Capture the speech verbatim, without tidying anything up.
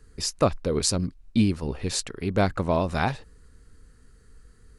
I thought there was some evil history back of all that.